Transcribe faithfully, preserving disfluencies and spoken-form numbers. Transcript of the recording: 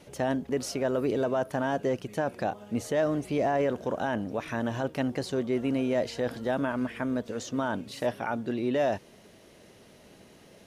tan درسiga laba iyo labaatanaad ee kitaabka Nisaa'un fi aayal Qur'aan waxaana halkan ka soo jeedinaya Sheekh Jaamac Maxamed Cusmaan Sheekh Cabdul Ilaah